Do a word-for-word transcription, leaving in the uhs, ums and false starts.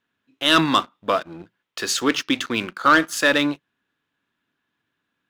M button to switch between current setting